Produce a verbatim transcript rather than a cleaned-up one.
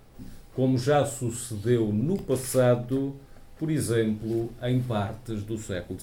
como já sucedeu no passado, por exemplo, em partes do século